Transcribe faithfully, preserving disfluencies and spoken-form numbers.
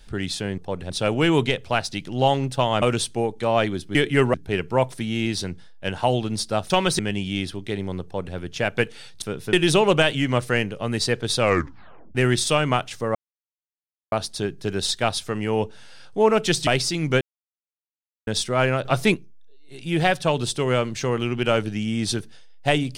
pretty soon. Pod. So we will get plastic. Long time motorsport guy. He was with you're right, Peter Brock for years and, and Holden stuff. Thomas in many years. We'll get him on the pod to have a chat. But for, for, it is all about you, my friend, on this episode. There is so much for us to, to discuss from your, well, not just racing, but in Australia. I think you have told the story, I'm sure, a little bit over the years of how you